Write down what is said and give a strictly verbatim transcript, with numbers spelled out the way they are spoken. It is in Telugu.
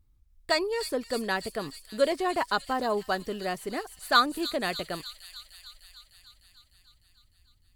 కన్యాశుల్కం నాటకం గురజాడ అప్పారావు పంతులు రాసిన సాంఘిక నాటకం.